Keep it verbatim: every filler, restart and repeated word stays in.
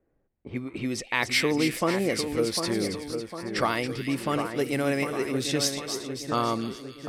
he he was actually funny as opposed to trying to be funny. Like, you know what I mean? It was just um